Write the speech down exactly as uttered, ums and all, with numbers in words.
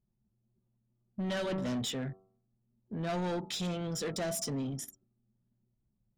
No adventure, no old kings or destinies.